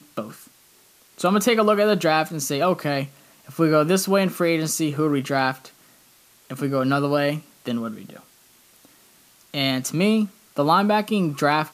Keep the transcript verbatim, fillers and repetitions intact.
both. So I'm going to take a look at the draft and say, okay, if we go this way in free agency, who would we draft? If we go another way, then what do we do? And to me, the linebacking draft